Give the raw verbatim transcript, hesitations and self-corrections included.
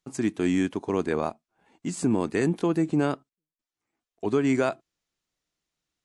祭りというところでは、いつも伝統的な踊りが